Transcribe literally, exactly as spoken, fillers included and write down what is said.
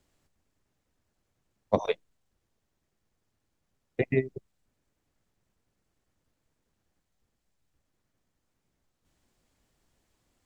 はい。えー